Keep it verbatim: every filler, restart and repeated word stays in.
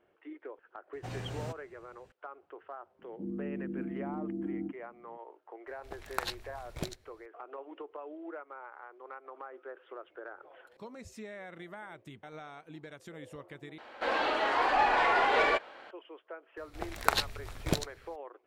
a queste suore che avevano tanto fatto bene per gli altri e che hanno con grande serenità detto che hanno avuto paura ma non hanno mai perso la speranza. Come si è arrivati alla liberazione di Suor Caterina? Sostanzialmente una pressione forte.